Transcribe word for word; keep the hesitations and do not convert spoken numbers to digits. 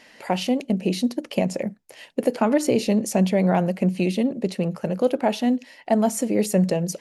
Depression in patients with cancer, with the conversation centering around the confusion between clinical depression and less severe symptoms